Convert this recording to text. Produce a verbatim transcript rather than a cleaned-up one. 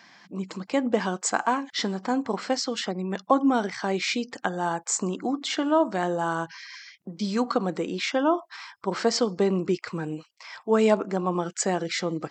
נתמקד בהרצאה שנתן פרופסור שאני מאוד מעריכה אישית על הצניעות שלו ועל הדיוק המדעי שלו, פרופסור בן ביקמן. הוא היה גם המרצה הראשון